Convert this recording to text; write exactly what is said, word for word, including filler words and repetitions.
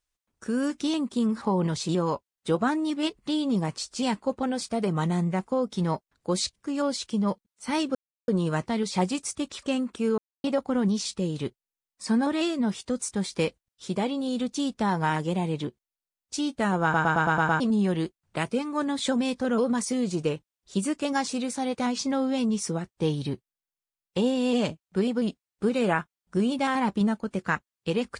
空気遠近法の使用。ジョバンニ・ベッリーニが父ヤコポの下で学んだ後期のゴシック様式の細部にわたる写実的研究を見どころにしている。その例の一つとして、左にいるチーターが挙げられる。チーターは、によるラテン語の署名とローマ数字で、日付が記された石の上に座っている。エーエー、ブイブイ、ブレラ、グイダーラピナコテカ、エレク